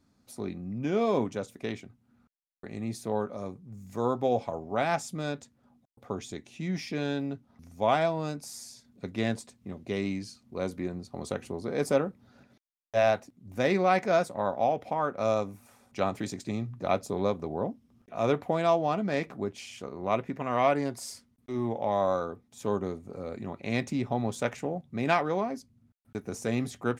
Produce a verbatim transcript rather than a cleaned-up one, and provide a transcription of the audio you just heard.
absolutely no justification for any sort of verbal harassment, persecution, violence against, you know, gays, lesbians, homosexuals, et cetera. That they, like us, are all part of John three sixteen, God so loved the world. Other point I'll want to make, which a lot of people in our audience who are sort of, uh, you know, anti-homosexual may not realize, that the same scripture